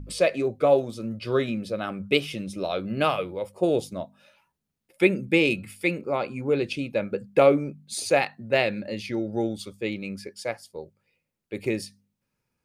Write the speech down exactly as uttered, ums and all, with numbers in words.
set your goals and dreams and ambitions low. No, of course not. Think big, think like you will achieve them, but don't set them as your rules for feeling successful, because